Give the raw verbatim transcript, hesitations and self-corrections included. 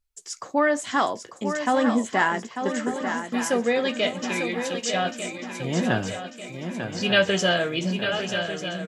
Korra's help Korra's in telling help. his dad telling the truth. Dad. We so rarely get interior jump shots. Yeah, yeah. Do you know if there's a reason? You know, there's a. There's a